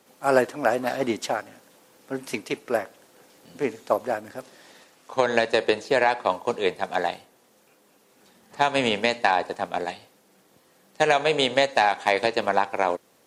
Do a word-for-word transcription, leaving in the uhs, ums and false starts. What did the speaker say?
อะไรทั้งหลายในอดีตชาติเนี่ยมันเป็นสิ่งที่แปลกพี่ตอบได้ไหมครับคนเราจะเป็นที่รักของคนอื่นทำอะไรถ้าไม่มีเมตตาจะทำอะไรถ้าเราไม่มีเมตตาใครเขาจะมารักเรา